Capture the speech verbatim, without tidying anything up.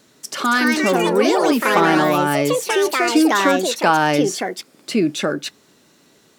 Time, Time to, to really finalize, finalize two church guys. Two church, two church